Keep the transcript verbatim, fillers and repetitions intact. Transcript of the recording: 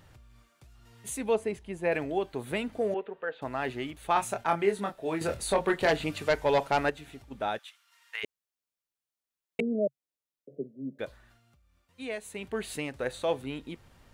Se vocês quiserem outro, vem com outro personagem aí, faça a mesma coisa, só porque a gente vai colocar na dificuldade. E é cem por cento, é só vir e